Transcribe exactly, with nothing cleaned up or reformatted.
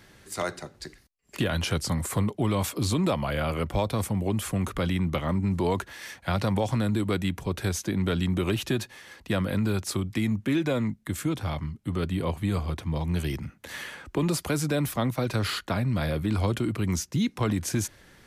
Zeittaktik. Die Einschätzung von Olaf Sundermeier, Reporter vom Rundfunk Berlin-Brandenburg. Er hat am Wochenende über die Proteste in Berlin berichtet, die am Ende zu den Bildern geführt haben, über die auch wir heute Morgen reden. Bundespräsident Frank-Walter Steinmeier will heute übrigens die Polizisten